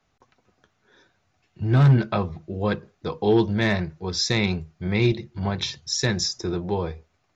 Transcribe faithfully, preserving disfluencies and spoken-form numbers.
None of what the old man was saying made much sense to the boy.